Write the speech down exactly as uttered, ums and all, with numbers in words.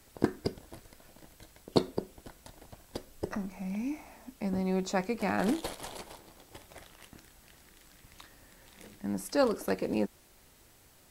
Okay, and then you would check again. And it still looks like it needs